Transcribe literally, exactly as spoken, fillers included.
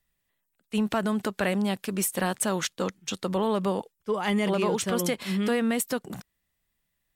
tým pádom to pre mňa keby stráca už to, čo to bolo, lebo, tú energiu lebo už celú. Proste mm-hmm. to je mesto,